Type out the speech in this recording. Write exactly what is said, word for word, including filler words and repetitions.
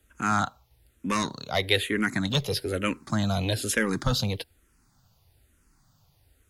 Uh, well, I guess you're not going to get this because I don't plan on necessarily posting it.